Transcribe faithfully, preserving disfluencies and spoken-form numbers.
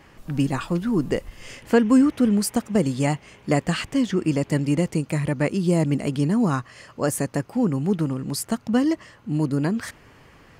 بلا حدود، فالبيوت المستقبلية لا تحتاج إلى تمديدات كهربائية من أي نوع، وستكون مدن المستقبل مدناً